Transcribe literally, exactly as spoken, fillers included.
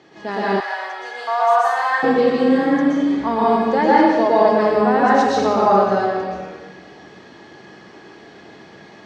خواستم ببینم آماده‌اید با پیامبر چه کار دارد.